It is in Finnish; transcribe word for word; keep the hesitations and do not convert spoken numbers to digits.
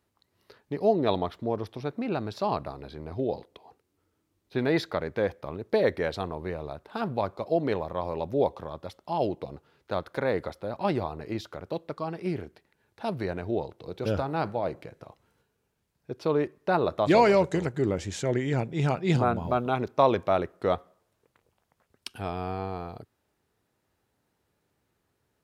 niin ongelmaksi muodostui se, että millä me saadaan ne sinne huoltoon. Sinne Iskari-tehtaalle, niin P G sanoi vielä, että hän vaikka omilla rahoilla vuokraa tästä auton täältä Kreikasta ja ajaa ne Iskarit, ottakaa ne irti. Hän vie ne huoltoon, että jos ja. Tämä näin vaikeaa on. Että se oli tällä tasolla. Joo, joo, kyllä, kyllä. Siis se oli ihan, ihan, ihan mä en, mä en nähnyt tallipäällikköä. Ää,